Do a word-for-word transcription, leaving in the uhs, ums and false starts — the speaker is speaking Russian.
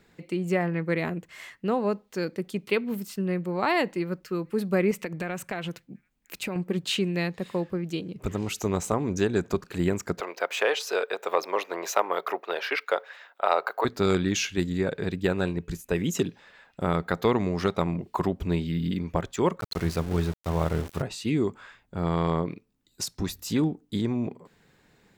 Это идеальный вариант. Но вот э, такие требовательные бывают, и вот э, пусть Борис тогда расскажет, в чем причина такого поведения. Потому что на самом деле тот клиент, с которым ты общаешься, это, возможно, не самая крупная шишка, а какой-то лишь реги- региональный представитель, а, которому уже там крупный импортер, который завозит товары в Россию, а, спустил им